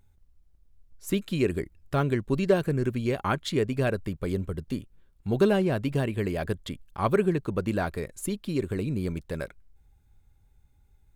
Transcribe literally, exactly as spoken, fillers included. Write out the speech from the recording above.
சீக்கியர்கள் தாங்கள் புதிதாக நிறுவிய ஆட்சி அதிகாரத்தைப் பயன்படுத்தி முகலாய அதிகாரிகளை அகற்றி அவர்களுக்கு பதிலாக சீக்கியர்களை நியமித்தனர்.